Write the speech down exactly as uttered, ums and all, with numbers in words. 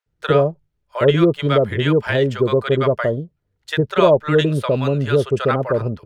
ଚିତ୍ର, ଅଡିଓ କିମ୍ବା video file ଯୋଗ କରିବା ପାଇଁ ଚିତ୍ର ଅପଲୋଡିଂ ସମ୍ବନ୍ଧୀୟ ସୂଚନା ପଢ଼ନ୍ତୁ।